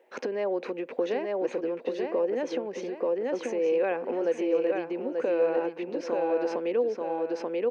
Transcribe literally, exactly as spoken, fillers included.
partenaires autour du projet, bah, ça demande plus de coordination aussi. Coordination. Donc c'est, voilà, on a des, on a des, des MOOC à plus de deux cent mille euros.